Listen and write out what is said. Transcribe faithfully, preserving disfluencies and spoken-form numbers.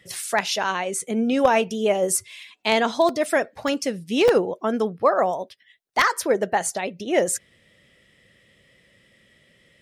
fresh eyes and new ideas and a whole different point of view on the world. That's where the best ideas